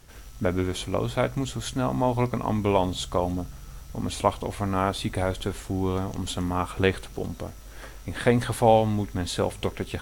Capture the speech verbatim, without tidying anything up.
Bij bewusteloosheid moet zo snel mogelijk een ambulance komen om een slachtoffer naar het ziekenhuis te vervoeren om zijn maag leeg te pompen. In geen geval moet men zelf doktertje